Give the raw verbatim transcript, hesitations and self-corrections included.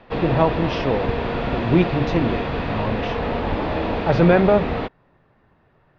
can help ensure that we continue our mission. As a member,